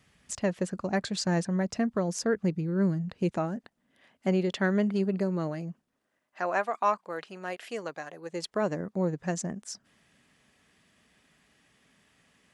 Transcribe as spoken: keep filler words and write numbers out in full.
To have physical exercise or my temper will certainly be ruined, he thought, and he determined he would go mowing, however awkward he might feel about it with his brother or the peasants.